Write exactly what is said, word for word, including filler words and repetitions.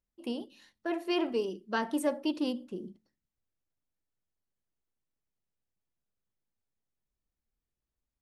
थी, पर फिर भी बाकी सबकी ठीक थी।